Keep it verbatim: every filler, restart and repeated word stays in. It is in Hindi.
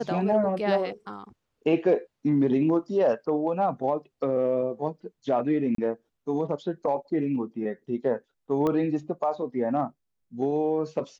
बताओ इसमें ना मेरे को क्या है। मतलब हाँ। एक रिंग होती है, तो वो ना बहुत अ, बहुत जादुई रिंग है। तो वो सबसे टॉप की रिंग होती है, ठीक है। तो वो रिंग जिसके पास होती है ना, वो सब